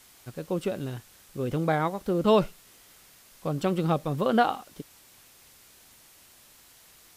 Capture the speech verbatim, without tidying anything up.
là cái câu chuyện là gửi thông báo các thứ thôi. Còn trong trường hợp mà vỡ nợ thì